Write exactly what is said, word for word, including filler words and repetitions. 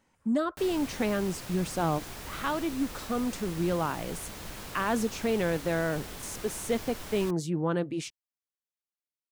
Not being trans yourself, how did you come to realize as a trainer there are specific things you want to be